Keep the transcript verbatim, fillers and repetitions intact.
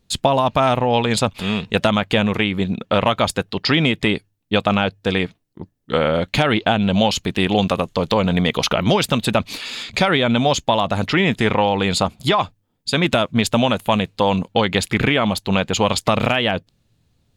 palaa päärooliinsa. Mm. Ja tämä Keanu Reevesin rakastettu Trinity, jota näytteli äh, Carrie-Anne Moss, piti luntata toi toinen nimi, koska en muistanut sitä. Carrie-Anne Moss palaa tähän Trinity-rooliinsa. Ja se, mitä, mistä monet fanit on oikeasti riemastuneet ja suorastaan räjäyttäneet